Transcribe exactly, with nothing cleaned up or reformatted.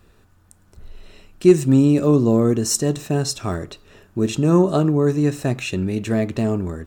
Give me, O Lord, a steadfast heart, which no unworthy affection may drag downward.